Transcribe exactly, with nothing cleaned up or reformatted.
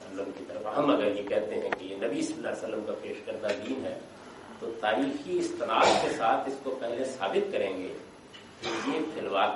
वसल्लम की तरफ। हम अगर ये कहते हैं कि ये नबी सल्लल्लाहु अलैहि वसल्लम का पेश करदा दीन है तो तारीखी इस्तिनाद के साथ इसको पहले साबित करेंगे कि ये फिलवाक